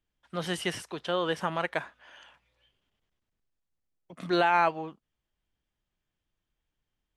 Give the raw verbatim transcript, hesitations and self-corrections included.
No sé si has escuchado de esa marca. Bla, bu-